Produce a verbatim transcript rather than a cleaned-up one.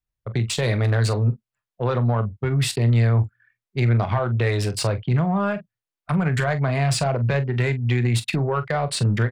up each day. I mean, there's a, a little more boost in you. Even the hard days, it's like, you know what? I'm going to drag my ass out of bed today to do these two workouts and drink